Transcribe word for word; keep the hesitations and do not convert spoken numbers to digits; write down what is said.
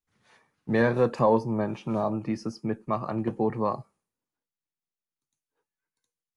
Mehrere tausend Menschen nahmen dieses Mitmachangebot wahr.